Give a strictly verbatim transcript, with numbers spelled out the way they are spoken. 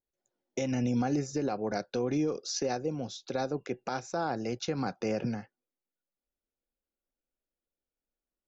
En animales de laboratorio se ha demostrado que pasa a leche materna.